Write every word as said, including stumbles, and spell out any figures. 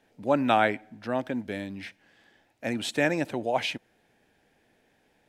one night, drunken binge, and he was standing at the washing